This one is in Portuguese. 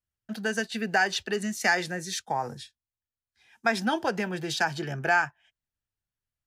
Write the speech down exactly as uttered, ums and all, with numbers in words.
das atividades presenciais nas escolas. Mas não podemos deixar de lembrar